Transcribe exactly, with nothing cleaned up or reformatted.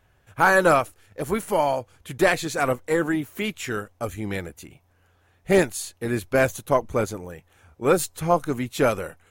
high enough if we fall to dash us out of every feature of humanity. Hence, it is best to talk pleasantly. Let's talk of each other,